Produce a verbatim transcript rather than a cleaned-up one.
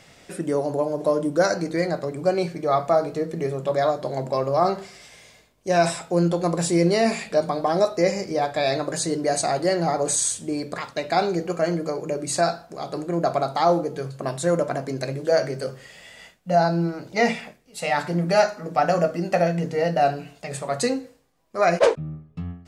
video ngobrol-ngobrol juga gitu ya, nggak tahu juga nih video apa gitu ya, video tutorial atau ngobrol doang. Ya untuk ngebersihinnya gampang banget ya, ya kayak ngebersihin biasa aja, nggak harus dipraktekan gitu, kalian juga udah bisa atau mungkin udah pada tahu gitu, penonton saya udah pada pinter juga gitu. Dan ya saya yakin juga lu pada udah pinter gitu ya, dan thanks for watching, bye bye.